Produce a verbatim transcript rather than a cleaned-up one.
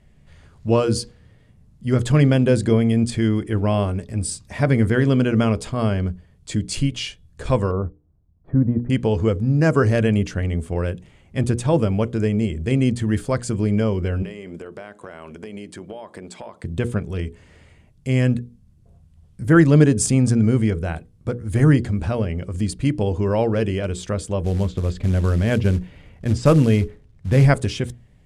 was you have Tony Mendez going into Iran and having a very limited amount of time to teach cover to these people who have never had any training for it, and to tell them what do they need. They need to reflexively know their name, their background. They need to walk and talk differently. And very limited scenes in the movie of that, but very compelling, of these people who are already at a stress level most of us can never imagine. And suddenly they have to shift